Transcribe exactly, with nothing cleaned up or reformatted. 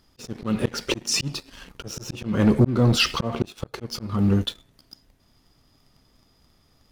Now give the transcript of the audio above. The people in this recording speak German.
sieht man explizit, dass es sich um eine umgangssprachliche Verkürzung handelt.